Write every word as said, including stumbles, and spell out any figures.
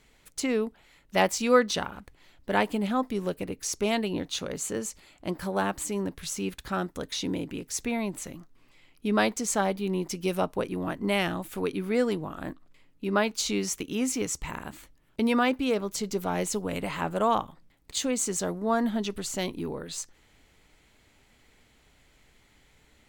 Two, that's your job, but I can help you look at expanding your choices and collapsing the perceived conflicts you may be experiencing. You might decide you need to give up what you want now for what you really want. You might choose the easiest path, and you might be able to devise a way to have it all. The choices are one hundred percent yours.